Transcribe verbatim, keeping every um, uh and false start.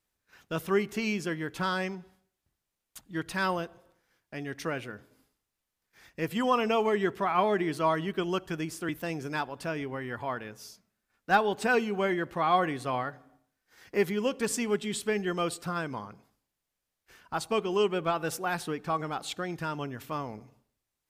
The three T's are your time, your talent, and your treasure. If you want to know where your priorities are, you can look to these three things, and that will tell you where your heart is. That will tell you where your priorities are. If you look to see what you spend your most time on. I spoke a little bit about this last week, talking about screen time on your phone.